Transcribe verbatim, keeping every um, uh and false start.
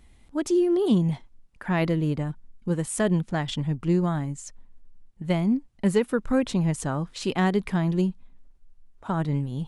"What do you mean?" cried Alida, with a sudden flash in her blue eyes. Then, as if reproaching herself, she added kindly, "Pardon me,